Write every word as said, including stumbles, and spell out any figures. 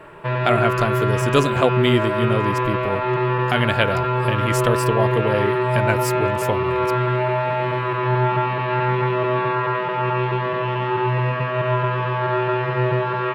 I don't have time for this. It doesn't help me that you know these people. I'm going to head out. And he starts to walk away, and that's when the phone rings.